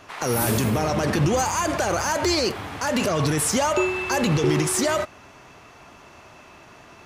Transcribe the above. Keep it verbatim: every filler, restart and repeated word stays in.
Lanjut balapan kedua antar adik. Adik Audrey siap, adik Dominic siap.